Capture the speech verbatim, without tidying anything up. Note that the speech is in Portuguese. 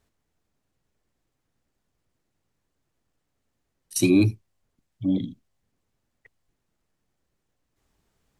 Sim. E